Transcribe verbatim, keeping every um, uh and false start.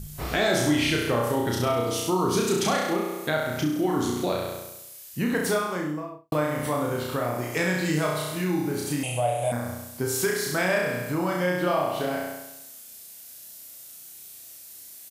As we shift our focus now to the Spurs, it's a tight one after two quarters of play. You can tell they love playing in front of this crowd. The energy helps fuel this team right now. The sixth man is doing their job, Shaq.